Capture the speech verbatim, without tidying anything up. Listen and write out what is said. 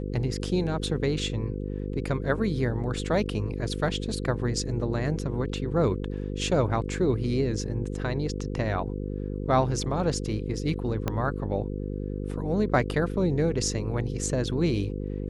and his keen observation become every year more striking as fresh discoveries in the lands of which he wrote show how true he is in the tiniest detail, while his modesty is equally remarkable, for only by carefully noticing when he says we,